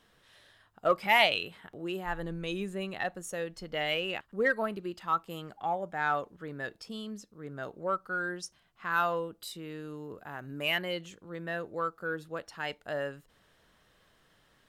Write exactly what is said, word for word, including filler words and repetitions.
Okay, we have an amazing episode today. We're going to be talking all about remote teams, remote workers, how to uh, manage remote workers, what type of